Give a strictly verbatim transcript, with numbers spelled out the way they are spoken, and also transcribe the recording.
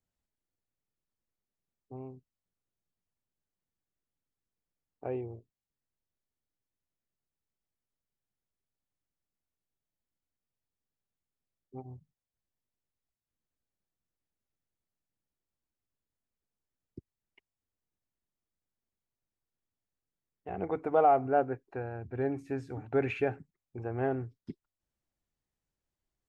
مم. ايوه. مم. يعني كنت بلعب لعبة برنسز اوف بيرشيا زمان.